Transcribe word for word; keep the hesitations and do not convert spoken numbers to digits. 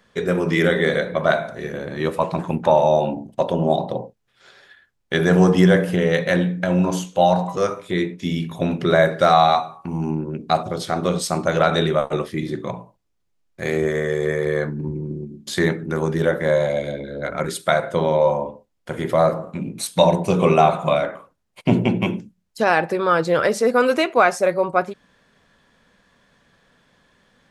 E devo dire che, vabbè, eh, io ho fatto anche un po', ho fatto nuoto e devo dire che è, è uno sport che ti completa, mh, a trecentosessanta gradi a livello fisico. E, mh, sì, devo dire che rispetto per chi fa mh, sport con l'acqua, ecco. Certo, immagino. E secondo te può essere compatibile?